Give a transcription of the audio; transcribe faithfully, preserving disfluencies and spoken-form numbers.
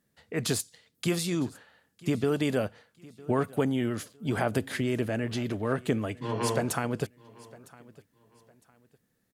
It just gives you the ability to work when you you have the creative energy to work and like mm-hmm. spend time with the